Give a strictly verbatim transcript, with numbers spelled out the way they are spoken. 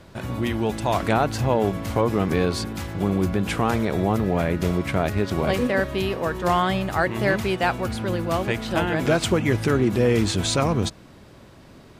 We will talk. God's whole program is when we've been trying it one way, then we try it His way. Play therapy or drawing, art mm-hmm. therapy, that works really well Takes with children. Time. That's what your thirty days of celibacy